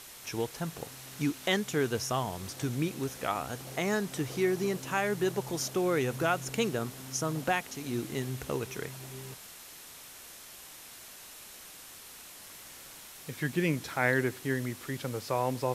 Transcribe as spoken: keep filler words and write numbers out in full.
temple. You enter the Psalms to meet with God and to hear the entire biblical story of God's kingdom sung back to you in poetry. If you're getting tired of hearing me preach on the Psalms all